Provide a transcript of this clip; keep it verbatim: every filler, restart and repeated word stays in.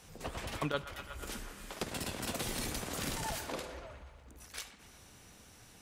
I'm dead.